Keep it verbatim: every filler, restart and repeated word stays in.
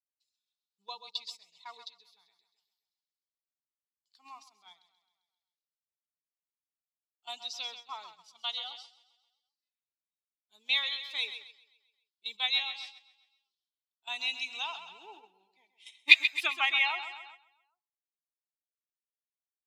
what would you say? How would you define it? Come on, somebody. Undeserved pardon. Somebody else? Unmerited favor. Anybody else? Unending love. Ooh, okay. Somebody else?